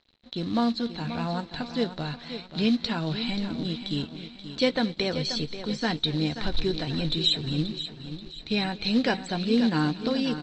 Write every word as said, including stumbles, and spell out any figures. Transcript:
ki mangzu ta rawan takzui ba lin tao hen ni ki jedam bewa shik kusan dime papyu da yen ri shu yin. Tiang tenggap zamling na toyi